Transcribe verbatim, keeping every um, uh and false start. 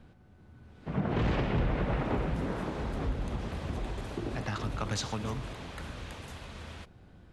Natakot ka ba sa kulog?